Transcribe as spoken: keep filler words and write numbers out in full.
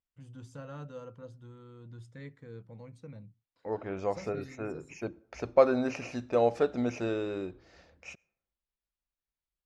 plus de salade à la place de, de steak euh, pendant une semaine. Ok, genre Ça, c'est c'est, c'est, c'est, c'est c'est pas des nécessités en fait, mais c'est